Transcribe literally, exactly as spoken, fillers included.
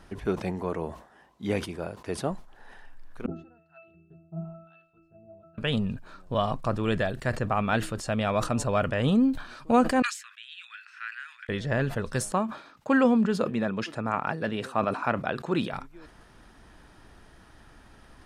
발표된 거로 이야기가 되죠. وقد ولد الكاتب عام ألف وتسعمائة وخمسة وأربعين، وكان الصبي والحانة والرجال في القصة كلهم جزء من المجتمع الذي خاض الحرب الكورية.